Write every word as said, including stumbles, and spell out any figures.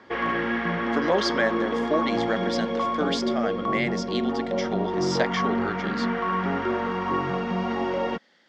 For most men, their forties represent the first time a man is able to control his sexual urges.